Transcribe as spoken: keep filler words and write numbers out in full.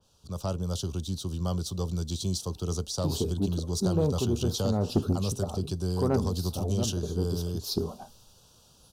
na farmie naszych rodziców i mamy cudowne dzieciństwo, które zapisało się wielkimi zgłoskami w naszych życiach, a następnie, kiedy dochodzi do trudniejszych